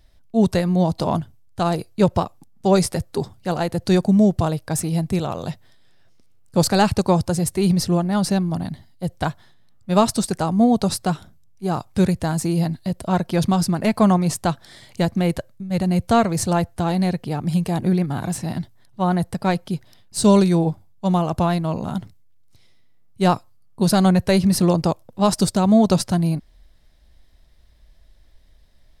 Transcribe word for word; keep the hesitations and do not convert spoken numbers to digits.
uuteen muotoon tai jopa poistettu ja laitettu joku muu palikka siihen tilalle. Koska lähtökohtaisesti ihmisluonne on semmoinen, että me vastustetaan muutosta ja pyritään siihen, että arki olisi mahdollisimman ekonomista ja että meitä, meidän ei tarvitsisi laittaa energiaa mihinkään ylimääräiseen, vaan että kaikki soljuu omalla painollaan. Ja kun sanoin, että ihmisluonto vastustaa muutosta, niin